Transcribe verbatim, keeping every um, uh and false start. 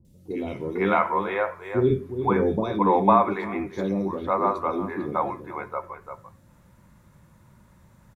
que la rodea, que la rodea fue, fue, fue probablemente expulsada durante esta última etapa. etapa.